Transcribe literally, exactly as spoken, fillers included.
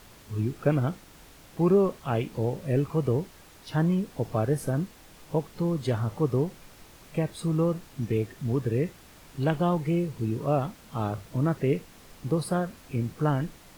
ᱦᱩᱭᱩᱜ ᱠᱟᱱᱟ ᱯᱩᱨᱟᱹ ᱟᱭ ᱳ ᱮᱞ ᱠᱚᱫᱚ ᱪᱷᱟᱹᱱᱤ ᱚᱯᱟᱨᱮᱥᱚᱱ ᱚᱠᱛᱚ ᱡᱟᱦᱟᱸ ᱠᱚᱫᱚ ᱠᱮᱯᱥᱩᱞᱚᱨ ᱵᱮᱜᱽ ᱢᱩᱫᱽᱨᱮ ᱞᱟᱜᱟᱣ ᱜᱮ ᱦᱩᱭᱩᱜᱼᱟ ᱟᱨ ᱚᱱᱟᱛᱮ ᱫᱚᱥᱟᱨ ᱤᱢᱯᱞᱟᱱᱴ